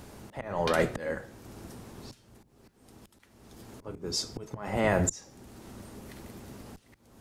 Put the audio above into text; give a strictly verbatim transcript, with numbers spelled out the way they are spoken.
panel right there. Look at this with my hands.